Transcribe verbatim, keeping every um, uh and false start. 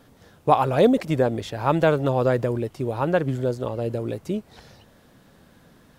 و علائمی که دیده میشه هم در نهادهای دولتی و هم در بیرون از نهادهای دولتی